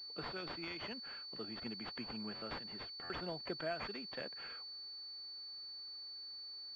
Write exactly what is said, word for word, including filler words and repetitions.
Association, although he's going to be speaking with us in his personal capacity. Ted.